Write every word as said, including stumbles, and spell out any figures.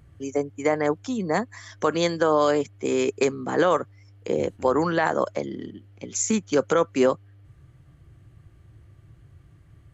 la identidad neuquina, poniendo este, en valor, eh, por un lado, el, el sitio propio